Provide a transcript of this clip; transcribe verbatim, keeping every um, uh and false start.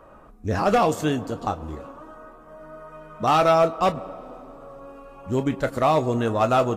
लिहाजा उसने इंतकाम लिया। बहरहाल अब जो भी टकराव होने वाला वो